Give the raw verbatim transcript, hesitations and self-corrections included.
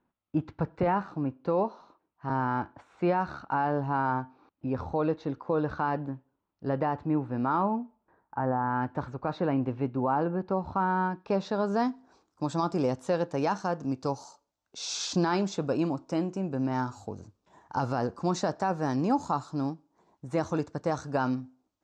התפתח מתוך השיח על היכולת של כל אחד לדעת מי הוא ומה הוא, על התחזוקה של האינדיבידואל בתוך הקשר הזה. כמו שאמרתי, לייצר את היחד מתוך שניים שבאים אותנטיים ב-מאה אחוז. אבל כמו שאתה ואני הוכחנו, זה יכול להתפתח גם